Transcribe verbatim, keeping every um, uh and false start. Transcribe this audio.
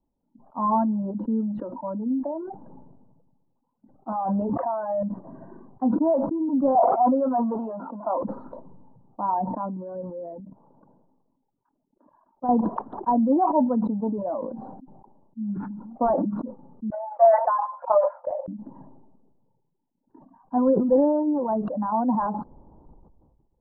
on YouTube's recording thing, um, because I can't seem to get any of my videos to post. Wow, I sound really weird. Like, I did a whole bunch of videos, but they're not posted. I wait literally like an hour and a half